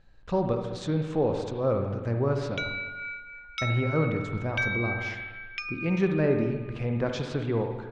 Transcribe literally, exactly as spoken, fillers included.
Talbot was soon forced to own that they were so, and he owned it without a blush. The injured lady became Duchess of York,